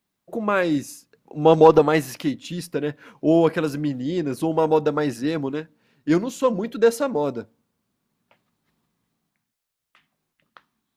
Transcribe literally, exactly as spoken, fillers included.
pouco mais. Uma moda mais skatista, né? Ou aquelas meninas, ou uma moda mais emo, né? Eu não sou muito dessa moda.